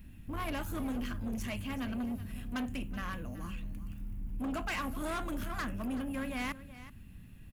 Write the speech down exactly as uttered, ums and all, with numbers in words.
ไม่แล้วคือมึงมึงใช้แค่นั้นมันมันติดนานเหรอวะมึงก็ไปเอาเพิ่มมึงข้างหลังก็มีตั้งเยอะแยะ